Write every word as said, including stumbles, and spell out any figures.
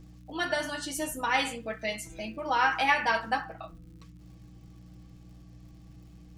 Uma das notícias mais importantes que tem por lá é a data da prova.